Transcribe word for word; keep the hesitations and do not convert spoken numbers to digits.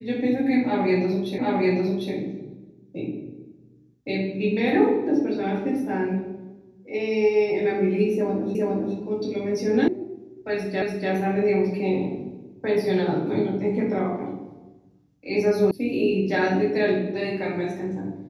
Yo pienso que habría dos opciones, habría dos opciones. ¿Sí? Eh, primero, las personas que están eh, en la milicia, bueno, sí, bueno, así como tú lo mencionas, pues ya, ya salen, digamos que pensionados, ¿no? Y no tienen que trabajar. Esa es una, sí, y ya literal dedicarme a descansar.